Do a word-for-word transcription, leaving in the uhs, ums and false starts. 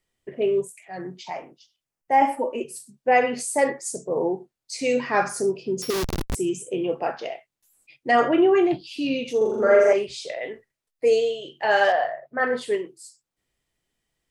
things can change. Therefore, it's very sensible to have some contingencies in your budget. Now, when you're in a huge organisation, the uh, management